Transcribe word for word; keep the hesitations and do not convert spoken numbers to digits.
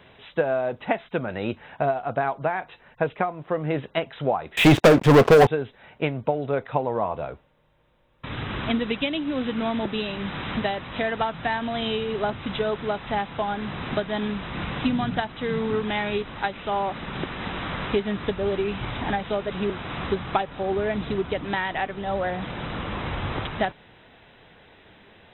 Uh, testimony uh, about that has come from his ex-wife. She spoke to reporters in Boulder, Colorado. In the beginning, he was a normal being that cared about family, loved to joke, loved to have fun. But then a few months after we were married, I saw his instability, and I saw that he was bipolar and he would get mad out of nowhere. That's